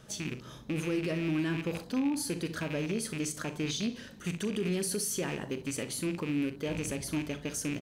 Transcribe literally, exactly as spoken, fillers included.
On voit également l'importance de travailler sur des stratégies plutôt de lien social avec des actions communautaires, des actions interpersonnelles.